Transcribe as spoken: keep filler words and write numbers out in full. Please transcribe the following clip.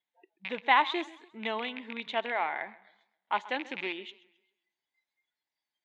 The fascists, knowing who each other are, ostensibly